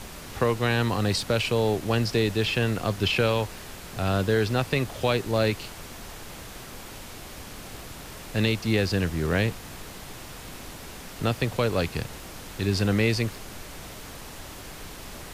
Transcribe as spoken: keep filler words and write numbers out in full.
program on a special Wednesday edition of the show. Uh, there's nothing quite like a Nate Diaz interview, right? Nothing quite like it. It is an amazing